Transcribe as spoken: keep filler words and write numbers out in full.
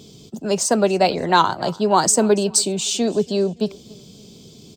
like somebody that you're not. Like you want somebody to shoot with you be